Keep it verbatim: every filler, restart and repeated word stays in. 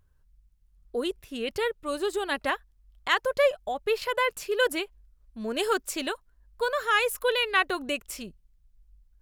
ওই থিয়েটার প্রযোজনাটা এতটাই অপেশাদার ছিল যে মনে হচ্ছিল কোনও হাই স্কুলের নাটক দেখছি!